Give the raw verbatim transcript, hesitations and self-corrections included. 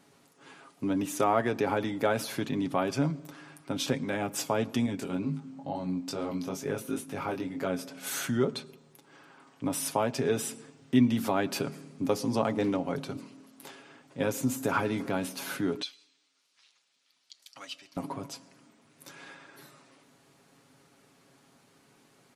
Und wenn ich sage, der Heilige Geist führt in die Weite, dann stecken da ja zwei Dinge drin. Und ähm, das erste ist, der Heilige Geist führt. Und das zweite ist, in die Weite. Und das ist unsere Agenda heute. Erstens, der Heilige Geist führt. Aber ich bete noch kurz.